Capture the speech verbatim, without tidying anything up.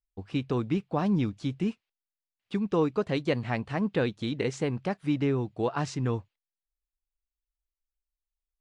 khi tôi biết quá nhiều chi tiết. Chúng tôi có thể dành hàng tháng trời chỉ để xem các video của Arsenal.